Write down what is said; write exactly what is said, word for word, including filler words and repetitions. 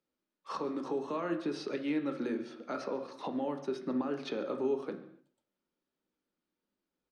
Chun chomhghairdeas a dhéanamh libh as ó chomórtas na mailte a bhuachan.